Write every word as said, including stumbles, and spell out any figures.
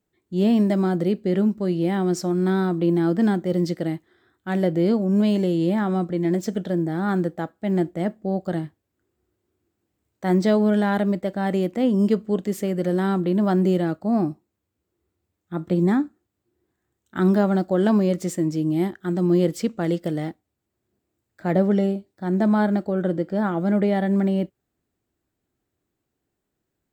ஏன் இந்த மாதிரி பெரும் பொய்யை அவன் சொன்னான் அப்படின்னாவது நான் தெரிஞ்சுக்கிறேன். அல்லது உண்மையிலேயே அவன் அப்படி நினச்சிக்கிட்டு இருந்தா அந்த தப்பெண்ணத்தை போக்குறேன். தஞ்சாவூரில் ஆரம்பித்த காரியத்தை இங்கே பூர்த்தி செய்திடலாம் அப்படின்னு வந்தீராக்கும். அப்படின்னா அங்கே அவனை கொல்ல முயற்சி செஞ்சீங்க, அந்த முயற்சி பலிக்கலை. கடவுளே, கந்தமாறனை கொல்றதுக்கு அவனுடைய அரண்மனையை